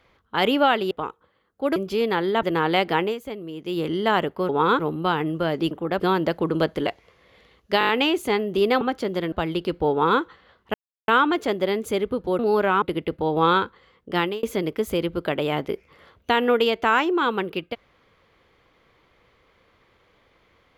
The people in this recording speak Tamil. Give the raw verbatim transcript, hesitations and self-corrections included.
அறிவாளிப்பான். குடிஞ்சு நல்லா அதனால கணேசன் மீது எல்லாருக்கும் ரொம்ப அன்பு அதிகம் கூட அந்த குடும்பத்தில். கணேசன் தினம் ராமச்சந்திரன் பள்ளிக்கு போவான். ராமச்சந்திரன் செருப்பு போட்டு ராமத்துக்கிட்டு போவான். கணேசனுக்கு செருப்பு கிடையாது. தன்னுடைய தாய் மாமன் கிட்ட